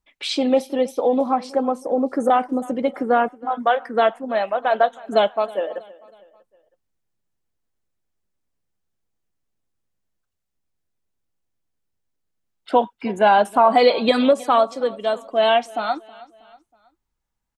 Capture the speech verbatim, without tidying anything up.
Pişirme süresi, onu haşlaması, onu kızartması, bir de kızartılan var, kızartılmayan var. Ben daha çok kızartılan severim. Çok güzel. Sal, hele yanına salça da biraz koyarsan.